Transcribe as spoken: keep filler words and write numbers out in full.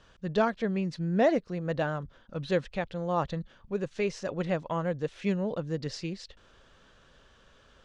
"The doctor means medically, madame," observed Captain Lawton, with a face that would have honoured the funeral of the deceased.